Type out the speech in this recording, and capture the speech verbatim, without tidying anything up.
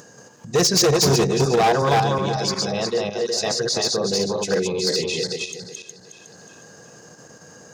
This is a, this is a new collateral diving at the expanded San Francisco Naval Training Station.